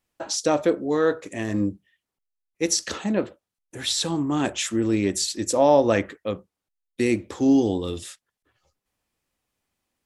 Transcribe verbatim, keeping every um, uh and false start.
stuff at work, and it's kind of, there's so much really. It's, it's all like a big pool of